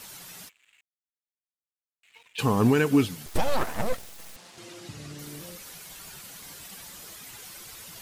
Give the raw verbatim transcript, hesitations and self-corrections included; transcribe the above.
time when it was